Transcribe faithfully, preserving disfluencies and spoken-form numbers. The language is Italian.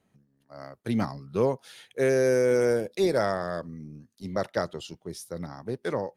uh, Primaldo, eh, era mh, imbarcato su questa nave, però